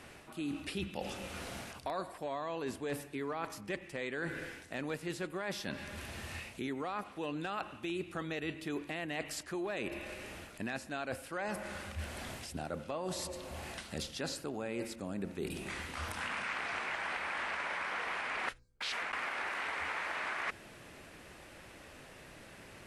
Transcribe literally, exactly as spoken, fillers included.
people. Our quarrel is with Iraq's dictator and with his aggression. Iraq will not be permitted to annex Kuwait. And that's not a threat. It's not a boast. That's just the way it's going to be.